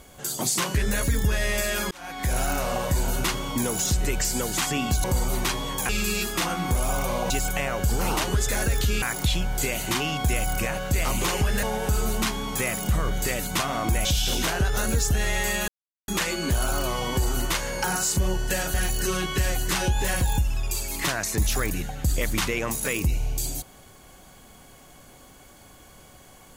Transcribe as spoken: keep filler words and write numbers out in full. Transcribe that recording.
I'm smoking everywhere I go. No sticks, no seeds. I eat one roll. Just Al Green. I always gotta keep. I keep that, need that, got that. I'm blowing that. That perp, that bomb, that shit. You gotta understand. They know I smoke that, that good, that good, that. Concentrated. Every day I'm faded.